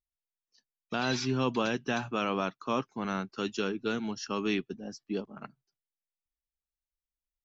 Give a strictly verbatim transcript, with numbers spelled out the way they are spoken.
بعضی‌ها باید ده برابر کار کنند تا جایگاه مشابهی به دست بیاورند.